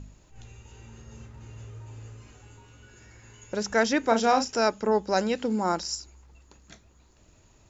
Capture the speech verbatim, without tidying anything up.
расскажи пожалуйста про планету марс